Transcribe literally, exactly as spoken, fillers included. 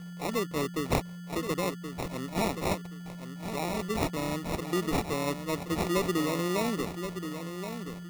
Other places, other places, and other and why we stand to be disturbed not to liberty any longer. Liberty any longer.